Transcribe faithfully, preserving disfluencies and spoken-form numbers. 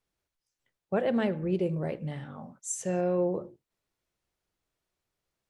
What am I reading right now? So